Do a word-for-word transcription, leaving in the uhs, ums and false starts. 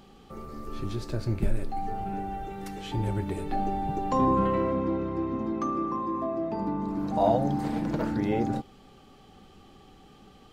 She just doesn't get it. She never did. All creative